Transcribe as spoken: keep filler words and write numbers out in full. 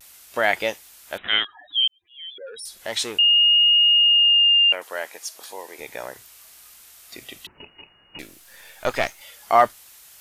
bracket. Actually, our brackets before we get going. Do, do, do, do. Okay, our